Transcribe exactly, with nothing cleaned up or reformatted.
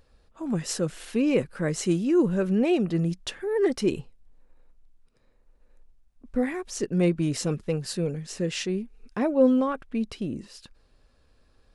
"Oh, my Sophia," cries he, "you have named an eternity." "Perhaps it may be something sooner," says she. "I will not be teased."